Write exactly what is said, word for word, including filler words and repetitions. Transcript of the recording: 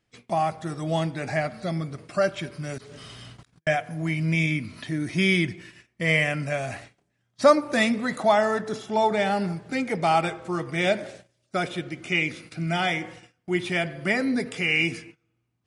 spots are the ones that have some of the preciousness that we need to heed. And uh, some things require it to slow down and think about it for a bit, such as the case tonight, which had been the case